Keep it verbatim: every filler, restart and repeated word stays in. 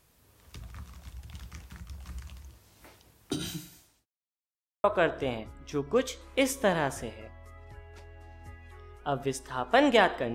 करते हैं जो कुछ इस तरह से है। अब विस्थापन ज्ञात करने